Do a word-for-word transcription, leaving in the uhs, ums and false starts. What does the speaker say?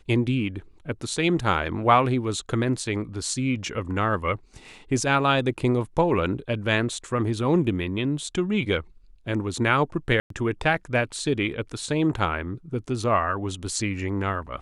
Indeed, at the same time, while he was commencing the siege of Narva, his ally the King of Poland advanced from his own dominions to Riga, and was now prepared to attack that city at the same time that the Tsar was besieging Narva.